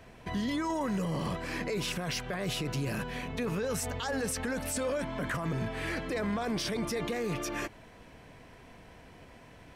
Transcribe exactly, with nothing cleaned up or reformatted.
Juno, ich verspreche dir, du wirst alles Glück zurückbekommen. Der Mann schenkt dir Geld.